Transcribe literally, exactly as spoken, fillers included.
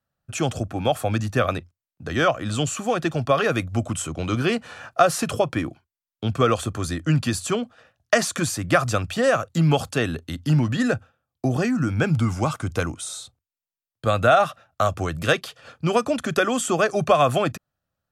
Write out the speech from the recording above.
anthropomorphes en Méditerranée. D'ailleurs, ils ont souvent été comparés avec beaucoup de second degré à C trois P O. On peut alors se poser une question, est-ce que ces gardiens de pierre, immortels et immobiles, auraient eu le même devoir que Talos ? Pindare, un poète grec, nous raconte que Talos aurait auparavant été